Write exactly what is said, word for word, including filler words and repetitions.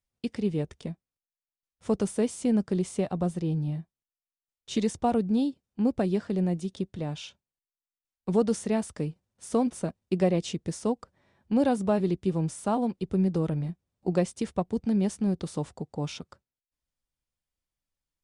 и креветки. Фотосессии на колесе обозрения. Через пару дней мы поехали на дикий пляж. Воду с ряской, солнце и горячий песок мы разбавили пивом с салом и помидорами, угостив попутно местную тусовку кошек.